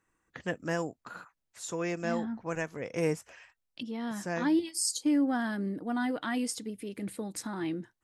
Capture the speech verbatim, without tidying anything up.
coconut milk, soya milk, yeah. whatever it is. Yeah, so I used to um when I I used to be vegan full time.